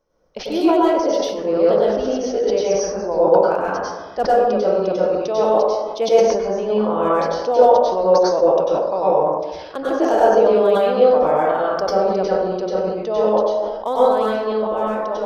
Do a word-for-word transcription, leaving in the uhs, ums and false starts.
If you like this tutorial, then please visit Jessica's blog at w w w dot jessica neil art dot blogspot dot com and visit us the online nail bar at w w w dot online nail bar dot com.